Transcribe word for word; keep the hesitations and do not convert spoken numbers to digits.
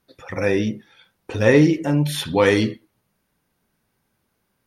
Pray, play and sway.